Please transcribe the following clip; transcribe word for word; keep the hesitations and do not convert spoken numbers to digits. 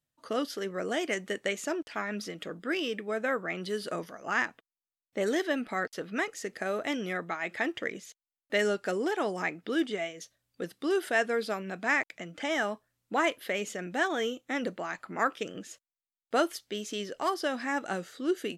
closely related that they sometimes interbreed where their ranges overlap. They live in parts of Mexico and nearby countries. They look a little like blue jays, with blue feathers on the back and tail, white face and belly, and black markings. Both species also have a floofy